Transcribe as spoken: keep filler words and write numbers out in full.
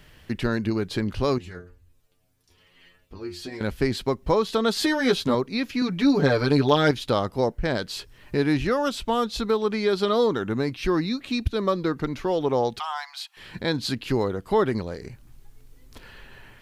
returned to its enclosure. Police say in a Facebook post, on a serious note, if you do have any livestock or pets, it is your responsibility as an owner to make sure you keep them under control at all times and secured accordingly.